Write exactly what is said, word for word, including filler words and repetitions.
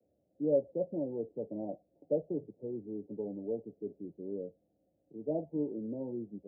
Yeah, it's definitely worth checking out, especially if the pay is reasonable and the work is good for your career. There's absolutely no reason to